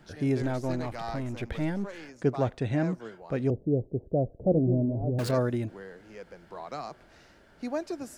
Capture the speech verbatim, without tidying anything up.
He is now going off to play in Japan. Good luck to him, but you'll see us discuss cutting him as he has already. Where he had been brought up, he went to the